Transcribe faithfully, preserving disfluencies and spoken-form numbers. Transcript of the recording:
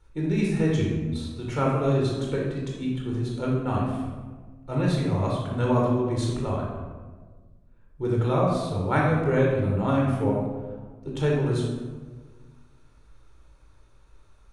In these hedge-inns the traveller is expected to eat with his own knife. Unless he ask, no other will be supplied. With a glass, a wang of bread and an iron fork, the table is